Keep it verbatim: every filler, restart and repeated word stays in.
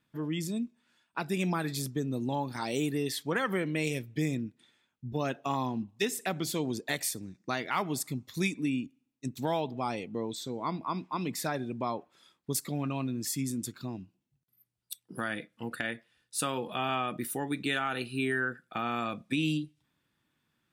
a reason. I think it might have just been the long hiatus, whatever it may have been. But um, this episode was excellent. Like, I was completely enthralled by it, bro. So I'm I'm I'm excited about what's going on in the season to come. Right. Okay. So uh, before we get out of here, uh, B,